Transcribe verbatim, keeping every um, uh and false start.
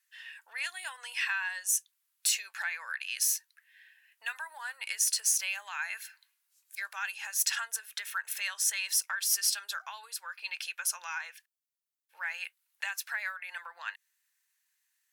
really only has two priorities. Number one is to stay alive. Your body has tons of different fail-safes. Our systems are always working to keep us alive, right? That's priority number one.